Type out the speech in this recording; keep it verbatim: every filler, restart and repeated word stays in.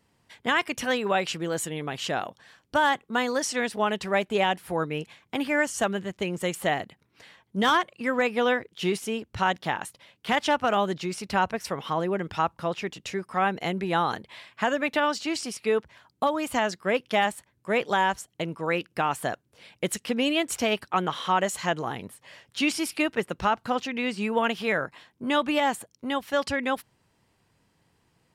Now, I could tell you why you should be listening to my show, but my listeners wanted to write the ad for me, and here are some of the things they said. Not your regular juicy podcast. Catch up on all the juicy topics from Hollywood and pop culture to true crime and beyond. Heather McDonald's Juicy Scoop always has great guests, great laughs, and great gossip. It's a comedian's take on the hottest headlines. Juicy Scoop is the pop culture news you want to hear. No B S, no filter, no...